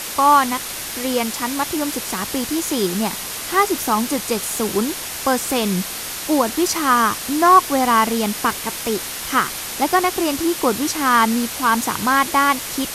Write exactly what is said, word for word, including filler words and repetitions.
ก็นักเรียนชั้นมัธยมศึกษาปีที่สี่เนี่ย ห้าสิบสองจุดเจ็ดศูนย์เปอร์เซ็นต์ กวดวิชานอกเวลาเรียนปกติค่ะและก็นักเรียนที่กวดวิชามีความสามารถด้านคิด